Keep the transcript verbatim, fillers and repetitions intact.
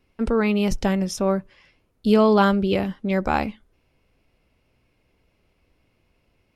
contemporaneous dinosaur Eolambia nearby.